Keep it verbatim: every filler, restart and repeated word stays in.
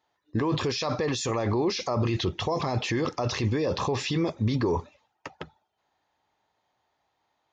L'autre chapelle sur la gauche abrite trois peintures attribuées à Trophime Bigot.